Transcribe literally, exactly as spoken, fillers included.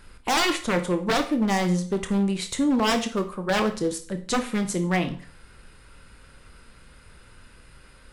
Aristotle recognizes between these two logical correlatives a difference in rank.